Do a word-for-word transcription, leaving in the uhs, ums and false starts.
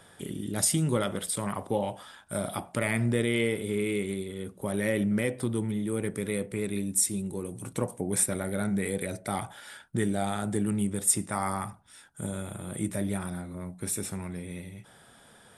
la singola persona può eh, apprendere e qual è il metodo migliore per, per il singolo. Purtroppo questa è la grande realtà della- dell'università eh, italiana. Queste sono le